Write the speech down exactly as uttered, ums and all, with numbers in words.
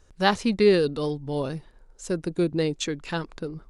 "That he did, old boy," said the good-natured captain.